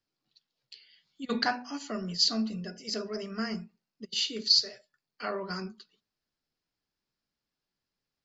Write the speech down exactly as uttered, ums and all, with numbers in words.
"You can't offer me something that is already mine," the chief said, arrogantly.